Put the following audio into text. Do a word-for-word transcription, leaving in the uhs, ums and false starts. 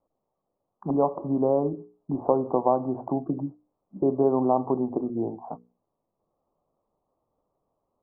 Gli occhi di lei, di solito vaghi e stupidi, ebbero un lampo di intelligenza.